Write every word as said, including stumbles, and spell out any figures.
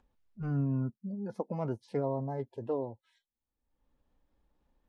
うん、そこまで違わないけど、